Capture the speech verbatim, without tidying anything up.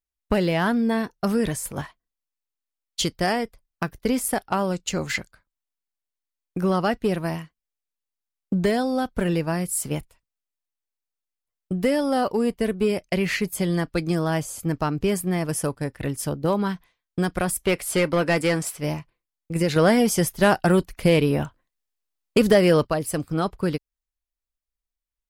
Полианна выросла. Читает актриса Алла Човжик. Глава первая. Делла проливает свет. Делла Уитерби решительно поднялась на помпезное высокое крыльцо дома на проспекте Благоденствия, где жила ее сестра Рут Керрио, и вдавила пальцем кнопку